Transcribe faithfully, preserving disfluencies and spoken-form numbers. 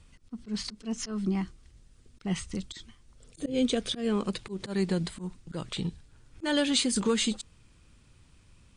po prostu pracownia plastyczna. Zajęcia trwają od półtorej do dwóch godzin. Należy się zgłosić